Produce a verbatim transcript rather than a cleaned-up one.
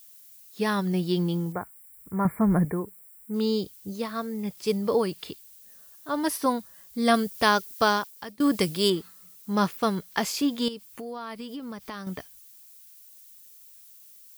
ꯌꯥꯝꯅ ꯌꯦꯡꯅꯤꯡꯕ ꯃꯐꯝ ꯑꯗꯨ ꯃꯤ ꯌꯥꯝꯅ ꯆꯤꯟꯕ ꯑꯣꯏꯈꯤ, ꯑꯃꯁꯨꯡ ꯂꯝꯇꯥꯛꯄ ꯑꯗꯨꯗꯒꯤ ꯃꯐꯝ ꯑꯁꯤꯒꯤ ꯄꯨꯋꯥꯔꯤꯒꯤ ꯃꯇꯥꯡꯗ